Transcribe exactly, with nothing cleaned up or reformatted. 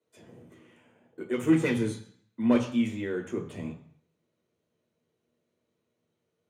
Food stamps is much easier to obtain.